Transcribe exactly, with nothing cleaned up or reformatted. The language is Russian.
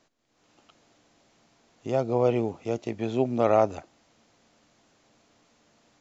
я говорю я тебе безумно рада